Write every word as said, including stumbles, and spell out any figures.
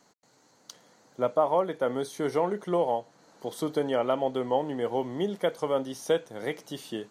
La parole est à Monsieur Jean-Luc Laurent, pour soutenir l'amendement numéro mille quatre-vingt-dix-sept rectifié.